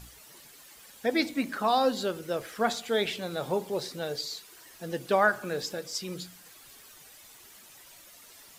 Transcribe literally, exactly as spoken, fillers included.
Maybe it's because of the frustration and the hopelessness and the darkness that seems